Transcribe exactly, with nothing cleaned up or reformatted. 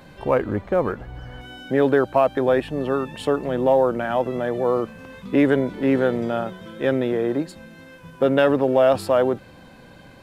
quite recovered. Mule deer populations are certainly lower now than they were even, even uh, in the eighties. But nevertheless, I would